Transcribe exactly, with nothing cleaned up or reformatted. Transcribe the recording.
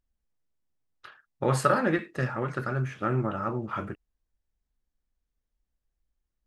هو الصراحة أنا جيت حاولت أتعلم الشطرنج وألعبه وحبيته.